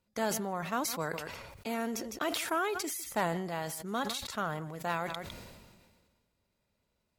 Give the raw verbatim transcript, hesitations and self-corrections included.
does more housework, and I try to spend as much time with our